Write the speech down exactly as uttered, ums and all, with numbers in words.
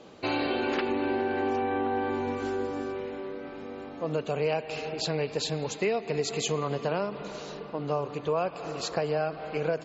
Ondo etorriak izan gaitezen guztiok, elizkizun honetara, ondo aurkituak, Bizkaia irrati